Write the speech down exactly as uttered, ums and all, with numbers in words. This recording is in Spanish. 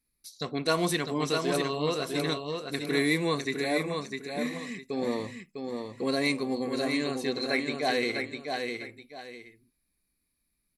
Nos juntamos y nos fuimos a estudiar los dos, así nos, nos prohibimos distraernos, distraernos, como, como, como también como, como amigos, así otra táctica de, táctica de,